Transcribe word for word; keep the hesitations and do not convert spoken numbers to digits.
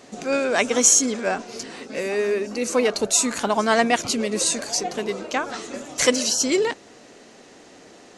peu agressive. Euh, des fois, il y a trop de sucre. Alors, on a l'amertume et le sucre, c'est très délicat, très difficile.